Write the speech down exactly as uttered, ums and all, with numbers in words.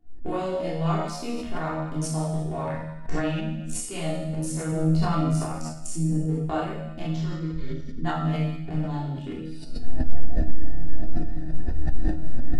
Boil a large steamed trout in salted water. Drain, skin, and serve with Italian sauce, seasoned with butter, anchovy, nutmeg, and lemon juice.